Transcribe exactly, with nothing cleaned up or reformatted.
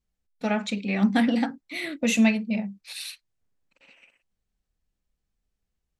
Fotoğraf çekiliyor onlarla. Hoşuma gidiyor.